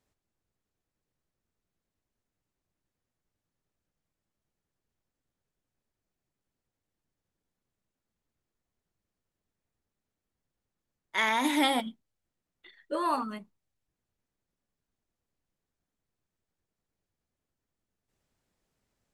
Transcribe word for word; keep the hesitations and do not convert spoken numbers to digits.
À đúng rồi.